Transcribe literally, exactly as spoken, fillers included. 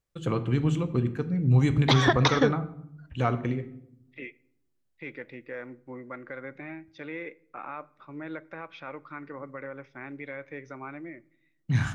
तो चलो तुम ही पूछ लो, कोई दिक्कत नहीं, मूवी अपनी थोड़ी सी बंद कर देना फिलहाल के लिए। ठीक ठीक है ठीक है, हम मूवी बंद कर देते हैं, चलिए। आप, हमें लगता है आप शाहरुख खान के बहुत बड़े वाले फैन भी रहे थे एक जमाने में।